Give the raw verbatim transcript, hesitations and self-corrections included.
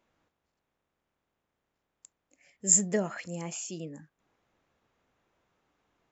сдохни афина